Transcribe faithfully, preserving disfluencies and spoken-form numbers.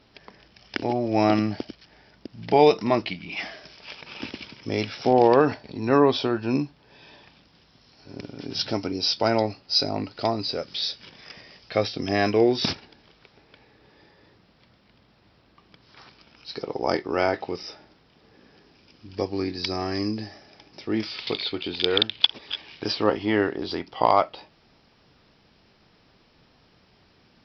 oh one Bullet Monkey, made for a neurosurgeon. Uh, this company is Spinal Sound Concepts. Custom handles. It's got a light rack with bubbly designed. Three foot switches there. This right here is a pot